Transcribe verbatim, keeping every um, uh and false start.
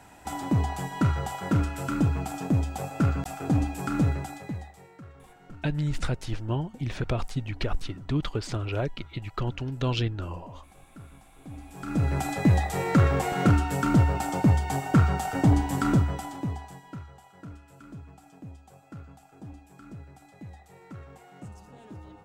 Administrativement, il fait partie du quartier d'Outre-Saint-Jacques et du canton d'Angers-Nord.